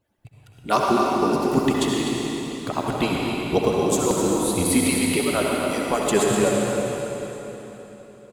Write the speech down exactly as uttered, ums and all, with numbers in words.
నాకు వణుకు పుట్టించింది. కాబట్టి ఒక రోజులోపు సీసీటీవీ కెమెరాలు ఏర్పాటు చేసుకున్నాను.